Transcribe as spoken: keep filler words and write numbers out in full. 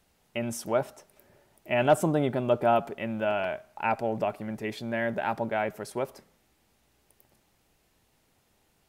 in Swift. And that's something you can look up in the Apple documentation there, the Apple guide for Swift.